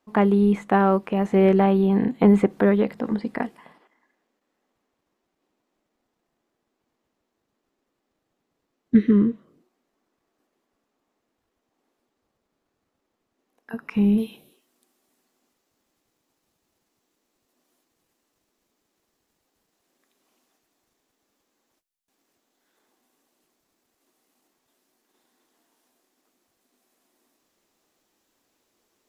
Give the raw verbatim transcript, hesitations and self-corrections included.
vocalista o qué hace él ahí en, en ese proyecto musical. Ujú. Ok.